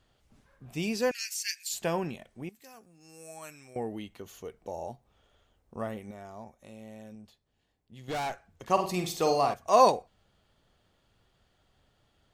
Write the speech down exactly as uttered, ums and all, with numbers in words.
These are not set in stone yet. We've got one more week of football right now, and you've got a couple teams still alive. Oh!